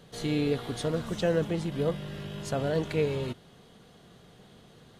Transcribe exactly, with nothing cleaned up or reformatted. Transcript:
Si escucharon, escucharon al principio, sabrán que